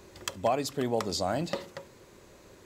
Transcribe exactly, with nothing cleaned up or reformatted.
Body's pretty well designed.